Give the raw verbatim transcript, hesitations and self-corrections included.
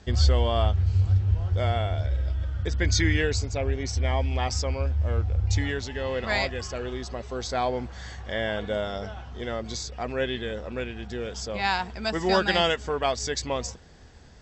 And so uh, uh, it's been two years since I released an album last summer, or two years ago in right. August I released my first album, and uh, you know I'm just I'm ready to I'm ready to do it. So yeah, it must we've been working nice. on it for about six months.